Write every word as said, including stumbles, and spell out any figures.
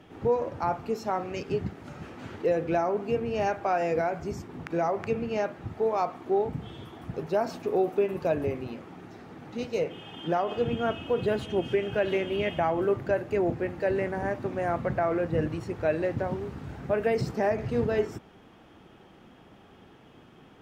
को आपके सामने एक क्लाउड गेमिंग ऐप आएगा, जिस क्लाउड गेमिंग ऐप को आपको जस्ट ओपन कर लेनी है। ठीक है, क्लाउड गेमिंग ऐप को जस्ट ओपन कर लेनी है, डाउनलोड करके ओपन कर लेना है। तो मैं यहाँ पर डाउनलोड जल्दी से कर लेता हूँ। और गाइस थैंक यू गाइस।